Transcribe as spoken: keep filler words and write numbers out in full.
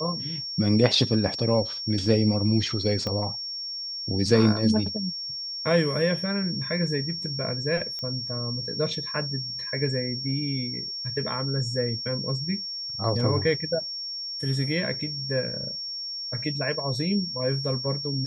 اه. ما نجحش في الاحتراف، مش زي مرموش وزي صلاح وزي الناس دي. عامة ايوه، هي فعلا حاجه زي دي بتبقى ارزاق، فانت ما تقدرش تحدد حاجه زي دي هتبقى عامله ازاي، فاهم قصدي؟ اه يعني هو طبعا. كده كده تريزيجيه اكيد، اكيد لعيب عظيم وهيفضل برضو